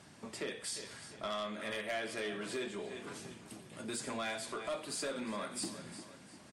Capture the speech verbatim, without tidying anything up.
ticks, um, and it has a residual. This can last for up to seven months.